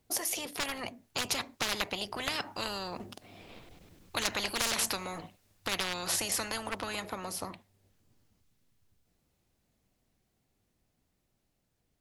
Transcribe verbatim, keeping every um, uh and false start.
No sé si fueron hechas para la película o, o la película las tomó, pero sí, son de un grupo bien famoso.